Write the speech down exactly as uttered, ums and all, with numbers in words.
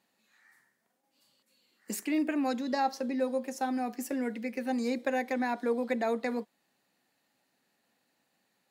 Screen पर मौजूद है आप सभी लोगों के सामने ऑफिशियल नोटिफिकेशन। यहीं पर आकर मैं आप लोगों के डाउट है वो